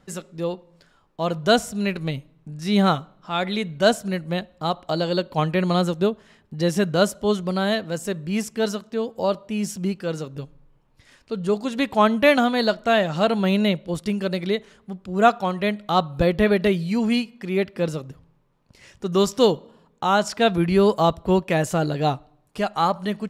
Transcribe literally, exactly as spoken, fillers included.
सकते हो और दस मिनट में, जी हाँ हार्डली दस मिनट में आप अलग अलग कंटेंट बना सकते हो। जैसे दस पोस्ट बनाए वैसे बीस कर सकते हो और तीस भी कर सकते हो। तो जो कुछ भी कंटेंट हमें लगता है हर महीने पोस्टिंग करने के लिए, वो पूरा कंटेंट आप बैठे बैठे यूं ही क्रिएट कर सकते हो। तो दोस्तों आज का वीडियो आपको कैसा लगा? क्या आपने कुछ